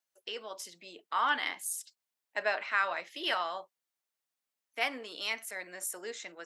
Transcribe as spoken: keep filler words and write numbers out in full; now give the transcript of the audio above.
able to be honest about how I feel, then the answer and the solution was